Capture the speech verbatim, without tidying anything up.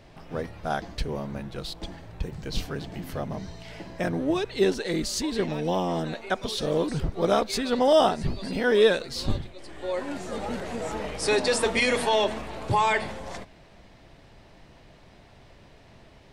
right back to him and just take this Frisbee from him. And what is a Cesar Millan episode without Cesar Millan? And here he is. So it's just a beautiful part